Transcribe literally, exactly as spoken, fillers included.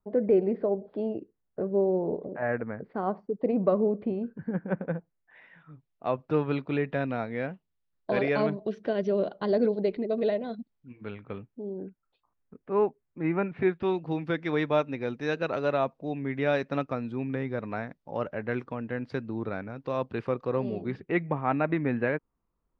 तो daily soap की वो एड में। साफ सुथरी बहू थी। अब तो बिल्कुल ही टर्न आ गया और करियर में। अब उसका जो अलग रूप देखने को मिला है ना। बिल्कुल। हम्म। तो इवन फिर तो घूम फिर के वही बात निकलती है, अगर अगर आपको मीडिया इतना कंज्यूम नहीं करना है और एडल्ट कंटेंट से दूर रहना है तो आप प्रेफर करो हम्म। मूवीज, एक बहाना भी मिल जाएगा